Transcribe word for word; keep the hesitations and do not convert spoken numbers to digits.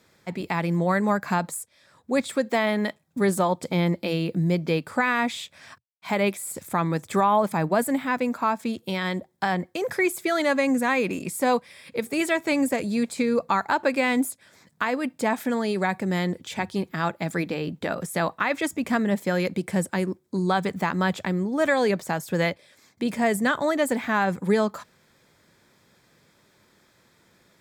I'd be adding more and more cups, which would then result in a midday crash, headaches from withdrawal if I wasn't having coffee, and an increased feeling of anxiety. So if these are things that you too are up against, I would definitely recommend checking out Everyday Dose. So I've just become an affiliate because I love it that much. I'm literally obsessed with it because not only does it have real